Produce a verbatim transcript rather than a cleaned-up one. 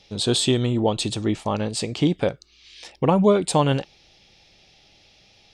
So assuming you wanted to refinance and keep it. When I worked on an